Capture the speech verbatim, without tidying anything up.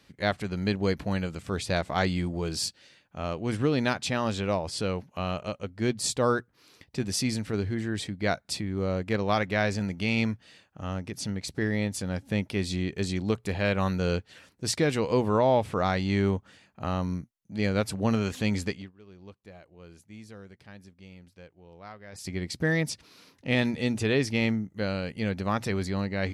after the midway point of the first half, I U was uh, was really not challenged at all. So uh, a, a good start to the season for the Hoosiers, who got to uh, get a lot of guys in the game, uh, get some experience. And I think as you as you looked ahead on the, the schedule overall for I U, um, you know, that's one of the things that you really looked at was these are the kinds of games that will allow guys to get experience. And in today's game, uh, you know, Devontae was the only guy